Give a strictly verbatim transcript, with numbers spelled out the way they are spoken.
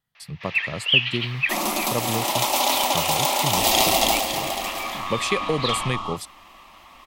подкаст отдельный про блоки. Пожалуйста, можете. Вообще образ Маяковского